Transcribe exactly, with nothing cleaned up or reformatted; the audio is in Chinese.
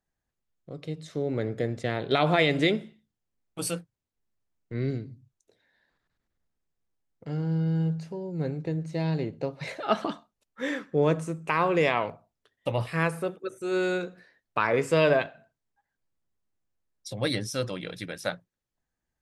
OK，出门跟家老花眼镜。不是，嗯嗯，出门跟家里都会哦，我知道了，什么它是不是白色的？什么颜色都有，基本上